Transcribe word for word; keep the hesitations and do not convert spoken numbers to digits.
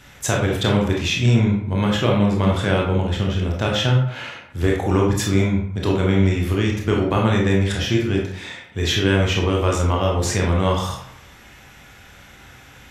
יצא ב-אלף תשע מאות ותשעים, ממש לא המון זמן אחרי האלבום הראשון של נטשה, וכולו ביצועים מתורגמים לעברית, ברובם על ידי מיכה שטרית, לשירי המשורר והזמר הרוסי המנוח